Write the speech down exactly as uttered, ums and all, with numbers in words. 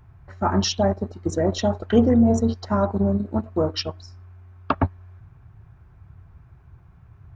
veranstaltet die Gesellschaft regelmäßig Tagungen und Workshops.